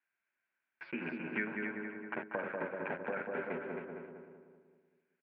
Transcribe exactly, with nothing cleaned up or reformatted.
Sí, yo, yo, yo,